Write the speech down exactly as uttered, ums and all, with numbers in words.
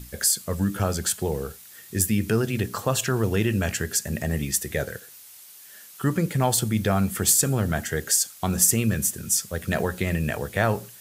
of Root Cause Explorer is the ability to cluster related metrics and entities together. Grouping can also be done for similar metrics on the same instance, like network in and network out,